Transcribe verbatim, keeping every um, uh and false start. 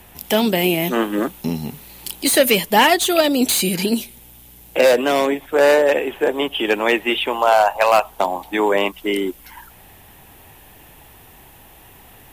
Também é. Uhum. Uhum. Isso é verdade ou é mentira, hein? É, não, isso é, isso é mentira. Não existe uma relação, viu, entre